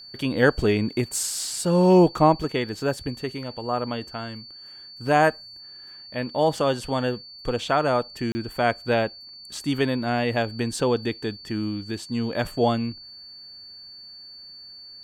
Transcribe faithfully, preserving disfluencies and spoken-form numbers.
freaking airplane. It's so complicated, so that's been taking up a lot of my time. That, and also I just want to put a shout out to the fact that Steven and I have been so addicted to this new F one